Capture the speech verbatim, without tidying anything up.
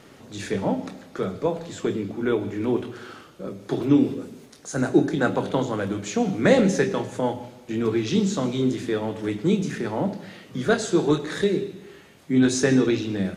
différents, peu importe qu'ils soient d'une couleur ou d'une autre. Pour nous, ça n'a aucune importance dans l'adoption. Même cet enfant d'une origine sanguine différente ou ethnique différente, il va se recréer une scène originaire.